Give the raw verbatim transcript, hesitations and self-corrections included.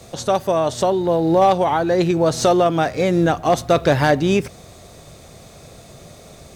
Mustafa sallallahu alaihi wasallam inna asdaq hadith